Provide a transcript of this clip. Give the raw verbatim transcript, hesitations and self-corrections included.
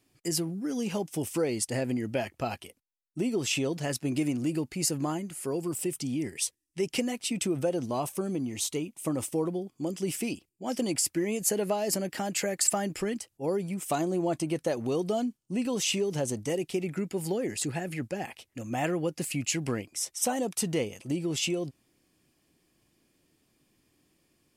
is a really helpful phrase to have in your back pocket. Legal Shield has been giving legal peace of mind for over fifty years. They connect you to a vetted law firm in your state for an affordable monthly fee. Want an experienced set of eyes on a contract's fine print? Or you finally want to get that will done? Legal Shield has a dedicated group of lawyers who have your back, no matter what the future brings. Sign up today at Legal Shield.